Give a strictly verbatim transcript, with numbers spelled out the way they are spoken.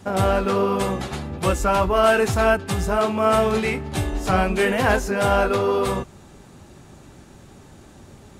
आलो बसा वारसा तुझा माऊली सांगण्यास आलो.